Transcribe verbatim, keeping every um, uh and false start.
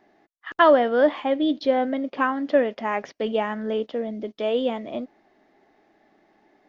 However, heavy German counterattacks began later in the day and in